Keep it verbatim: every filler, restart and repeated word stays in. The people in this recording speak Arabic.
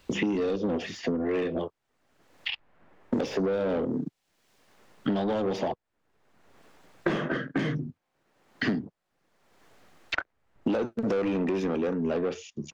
في أزمة وفي استمرارية، بس ده الموضوع يبقى صعب. لا الدوري الإنجليزي مليان لعيبة